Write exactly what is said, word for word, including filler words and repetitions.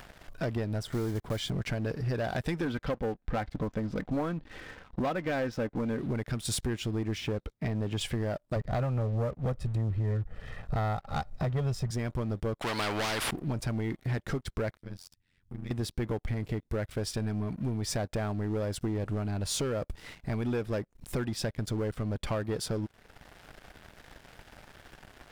again, that's really the question we're trying to hit at. I think there's a couple practical things. Like one, a lot of guys, like when it when it comes to spiritual leadership, and they just figure out, like, I don't know what, what to do here. Uh, I, I give this example in the book where my wife, one time we had cooked breakfast. We made this big old pancake breakfast, and then when, when we sat down, we realized we had run out of syrup, and we lived like thirty seconds away from a Target, so